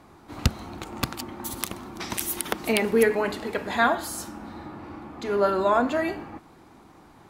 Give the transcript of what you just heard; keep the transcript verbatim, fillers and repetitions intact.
And we are going to pick up the house, do a load of laundry,